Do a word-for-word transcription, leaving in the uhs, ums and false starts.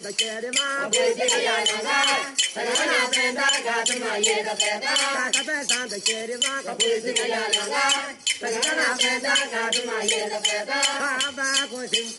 The Kerima, the Kerima,